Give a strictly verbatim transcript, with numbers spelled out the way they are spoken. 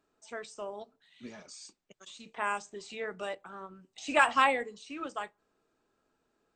her soul. Yes. You know, she passed this year, but um, she got hired, and she was like